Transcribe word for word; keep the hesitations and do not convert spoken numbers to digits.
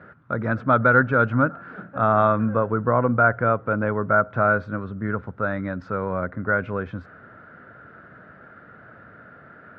against my better judgment. Um, but we brought them back up, and they were baptized, and it was a beautiful thing. And so uh, congratulations.